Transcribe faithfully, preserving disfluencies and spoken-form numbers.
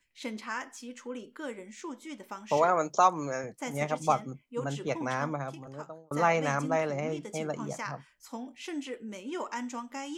审查及处理个人数据的方式。在此之前，有指控称 TikTok 在未经同意的情况下，从甚至没有安装该页